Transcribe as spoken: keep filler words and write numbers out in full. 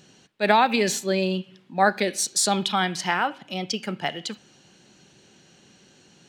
But obviously, markets sometimes have anti-competitive